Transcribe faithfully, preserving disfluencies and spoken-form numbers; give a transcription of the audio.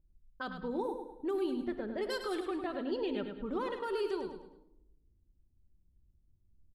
అబ్బో, నువ్వు ఇంత తొందరగా కోలుకుంటావని నేనెప్పుడూ అనుకోలేదు.